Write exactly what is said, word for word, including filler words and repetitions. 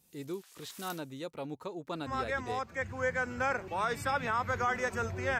ಇದು ಕೃಷ್ಣಾ ನದಿಯ ಪ್ರಮುಖ ಉಪನದಿಯಾಗಿದೆ.